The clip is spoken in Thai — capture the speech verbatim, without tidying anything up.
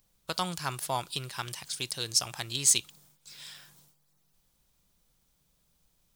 ก็ต้องทำฟอร์ม Income Tax Return สองพันยี่สิบ